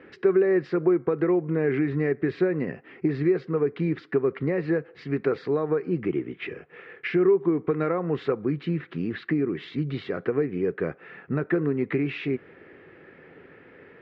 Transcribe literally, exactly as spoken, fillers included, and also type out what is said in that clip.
представляет собой подробное жизнеописание известного киевского князя Святослава Игоревича, широкую панораму событий в Киевской Руси X века, накануне крещения.